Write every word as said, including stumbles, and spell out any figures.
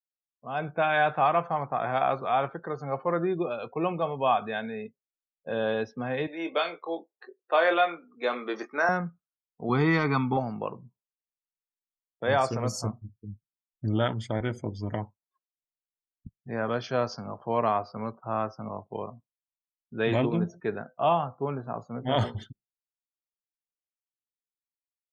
ما أنت يا تعرفها ما تع... ه- على فكرة سنغافورة دي جو- كلهم جنب بعض يعني. آه، اسمها ايه دي، بانكوك، تايلاند جنب فيتنام، وهي جنبهم برضه، فهي عاصمة عاصمتها. سنغافورة؟ لا مش عارفها بصراحة. يا باشا سنغافورة عاصمتها سنغافورة، زي برضو. تونس كده. اه تونس عاصمتها اه. تونس.